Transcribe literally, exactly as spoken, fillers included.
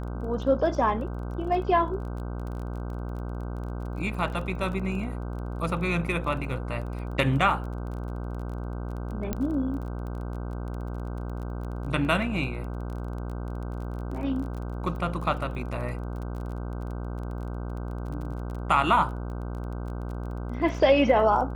पूछो तो जाने कि मैं क्या हूँ। ये खाता पीता भी नहीं है और सबके घर की रखवाली करता है। डंडा नहीं। डंडा नहीं है ये? नहीं। कुत्ता तो खाता पीता है। ताला। सही जवाब।